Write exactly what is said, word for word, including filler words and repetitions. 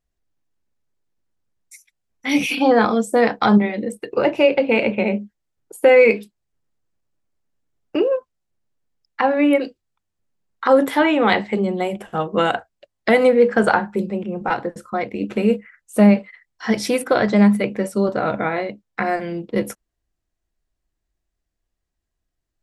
Okay, that was so unrealistic. Okay, okay, okay. So, mm, I mean, I will tell you my opinion later, but only because I've been thinking about this quite deeply. So, her, she's got a genetic disorder, right? And it's